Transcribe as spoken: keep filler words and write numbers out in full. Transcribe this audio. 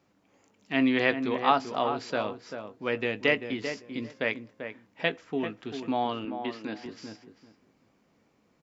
And we have to ask ourselves whether that is, in fact, helpful to small businesses.